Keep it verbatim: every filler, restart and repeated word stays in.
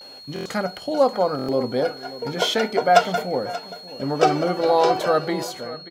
And just kind of pull up on it a little bit and just shake it back and forth. And we're going to move along to our B string.